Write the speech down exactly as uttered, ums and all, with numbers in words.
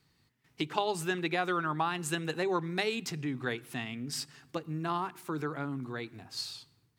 He calls them together and reminds them that they were made to do great things, but not for their own greatness.